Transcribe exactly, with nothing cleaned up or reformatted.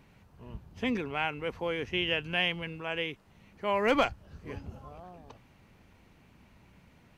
Mm. Single man before you see that name in bloody Shaw River. Yeah.